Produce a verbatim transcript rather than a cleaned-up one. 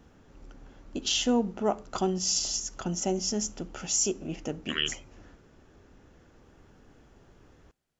it showed broad cons- consensus to proceed with the bid